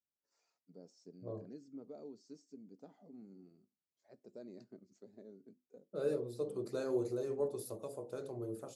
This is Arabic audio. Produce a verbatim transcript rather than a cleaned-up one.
بس اه الميكانيزم بقى والسيستم بتاعهم في حتة تانية. فاهم انت؟ ايوه بالظبط، وتلاقي وتلاقي برضه الثقافه بتاعتهم ما ينفعش